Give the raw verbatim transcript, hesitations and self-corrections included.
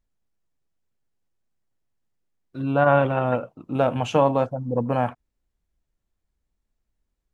لا لا لا، ما شاء الله يا فندم، ربنا يحفظك.